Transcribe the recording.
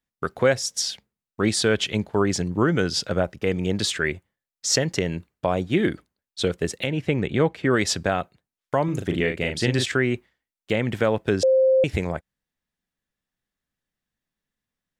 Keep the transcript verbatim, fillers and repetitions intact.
requests, research, inquiries, and rumors about the gaming industry sent in by you. So if there's anything that you're curious about from the video games industry, game developers, anything like